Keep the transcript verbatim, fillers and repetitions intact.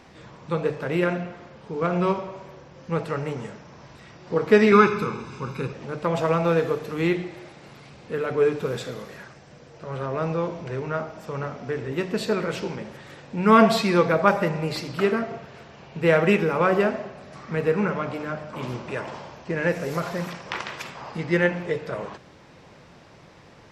donde estarían jugando nuestros niños. ¿Por qué digo esto? Porque no estamos hablando de construir el acueducto de Segovia, estamos hablando de una zona verde. Y este es el resumen. No han sido capaces ni siquiera de abrir la valla, meter una máquina y limpiar. Tienen esta imagen y tienen esta otra.